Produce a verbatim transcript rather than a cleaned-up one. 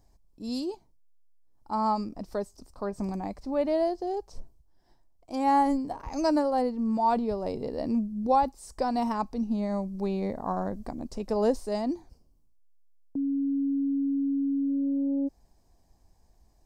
E. Um, at first, of course, I'm going to activate it. And I'm going to let it modulate it. And what's going to happen here, we are going to take a listen.